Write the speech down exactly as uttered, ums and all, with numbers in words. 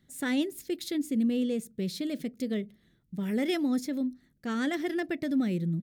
Science fiction സിനിമയിലെ special ഇഫക്റ്റുകൾ വളരെ മോശവും കാലഹരണപ്പെട്ടതുമായിരുന്നു.